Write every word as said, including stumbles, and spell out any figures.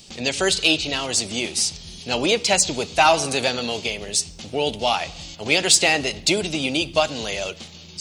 in their first eighteen hours of use. Now, we have tested with thousands of M M O gamers worldwide, and we understand that due to the unique button layout,